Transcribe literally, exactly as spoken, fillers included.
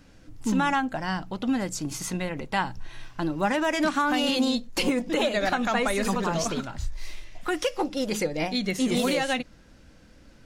つまらんからお友達に勧められたあの我々の繁栄にって言って乾杯することにしています。これ結構いいですよね。いいですね。盛り上がり